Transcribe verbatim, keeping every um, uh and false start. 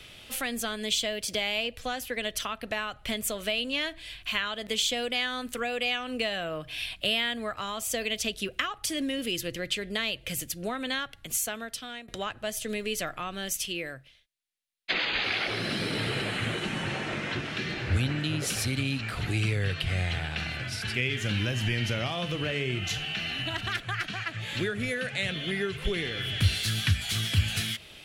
Friends on the show today. Plus, we're going to talk about Pennsylvania. How did the showdown, throwdown go? And we're also going to take you out to the movies with Richard Knight because it's warming up and summertime. Blockbuster movies are almost here. Windy City Queercast. Gays and lesbians are all the rage. We're here and we're queer.